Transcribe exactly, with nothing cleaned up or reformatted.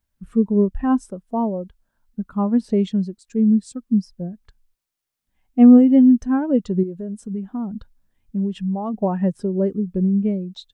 The frugal repast that followed, the conversation was extremely circumspect, and related entirely to the events of the hunt, in which Magua had so lately been engaged.